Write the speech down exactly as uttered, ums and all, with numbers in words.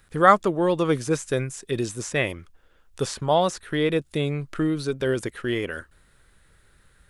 Throughout the world of existence, it is the same. The smallest created thing proves that there is a creator.